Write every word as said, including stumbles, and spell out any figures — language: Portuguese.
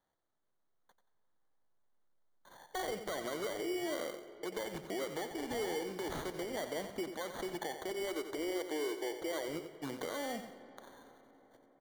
É, então, mas aí o Deadpool é bom que ele, ele deixou bem aberto que pode ser de qualquer linha do tempo, qualquer um, então...